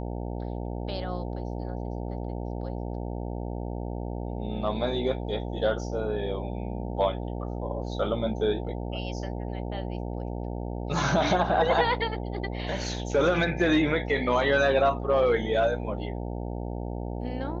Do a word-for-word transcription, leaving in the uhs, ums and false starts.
pero pues no sé si tú estés dispuesto. No me digas que es tirarse de un bungee, por favor, solamente dime. Ok, entonces no estás dispuesto. Solamente dime que no hay una gran probabilidad de morir.